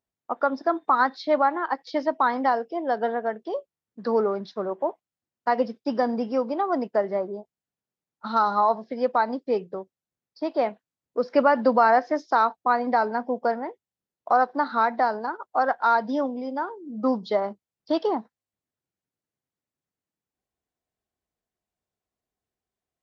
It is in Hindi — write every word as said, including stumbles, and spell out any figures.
और कम से कम पांच छह बार ना अच्छे से पानी डाल के रगड़ रगड़ के धो लो इन छोलों को, ताकि जितनी गंदगी होगी ना वो निकल जाएगी। हाँ हाँ, और फिर ये पानी फेंक दो, ठीक है। उसके बाद दोबारा से साफ पानी डालना कुकर में, और अपना हाथ डालना और आधी उंगली ना डूब जाए, ठीक है।